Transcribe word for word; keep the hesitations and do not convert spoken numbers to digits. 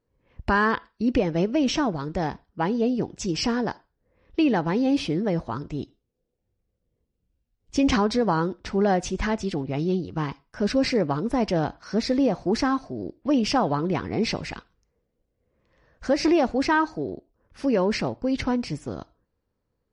把以贬为魏少王的完颜永济杀了，立了完颜询为皇帝。金朝之亡，除了其他几种原因以外，可说是亡在这和氏烈胡沙虎、魏少王两人手上。和氏烈胡沙虎负有守归川之责，